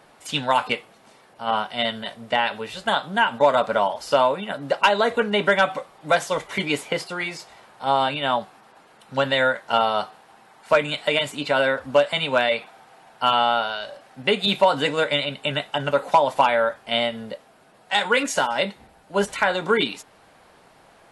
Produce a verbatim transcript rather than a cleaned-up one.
Team Rocket, uh, and that was just not not brought up at all. So, you know, I like when they bring up wrestlers' previous histories, uh, you know, when they're uh, fighting against each other. But anyway, uh, Big E fought Ziggler in, in, in another qualifier, and at ringside was Tyler Breeze.